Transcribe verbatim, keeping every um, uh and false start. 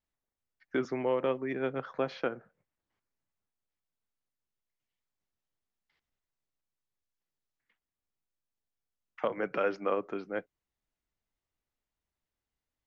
Ficas uma hora ali a relaxar. Para aumentar as notas, né?